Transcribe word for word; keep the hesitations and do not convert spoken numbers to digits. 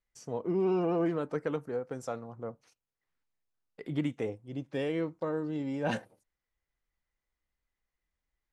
Es como, uy, me ataca los fríos de pensar nomás. Lo. Grité, grité por mi vida.